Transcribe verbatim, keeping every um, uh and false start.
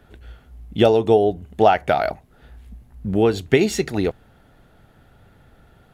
yellow gold black dial was basically a